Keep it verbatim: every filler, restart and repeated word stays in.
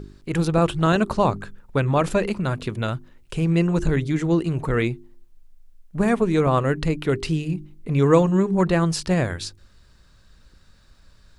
It was about nine o'clock when Marfa Ignatyevna came in with her usual inquiry. "Where will your honor take your tea, in your own room or downstairs?"